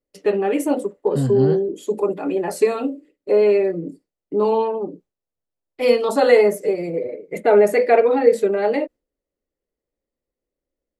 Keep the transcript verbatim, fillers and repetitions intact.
externalizan su, su, uh-huh. su contaminación, eh, no, eh, no se les eh, establece cargos adicionales